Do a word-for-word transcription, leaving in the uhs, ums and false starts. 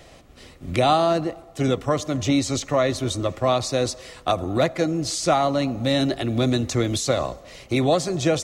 God, through the person of Jesus Christ, was in the process of reconciling men and women to himself. He wasn't just